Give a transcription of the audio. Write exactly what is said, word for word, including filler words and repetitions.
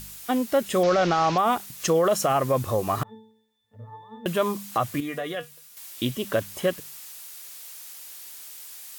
अन्तचोळनाम चोळसार्वभौमः रामानुजम् अपीडयत् इति कथ्यते।